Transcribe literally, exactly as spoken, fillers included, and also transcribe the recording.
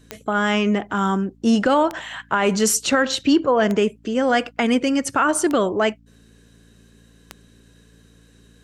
define um, ego. I just church people and they feel like anything is possible. Like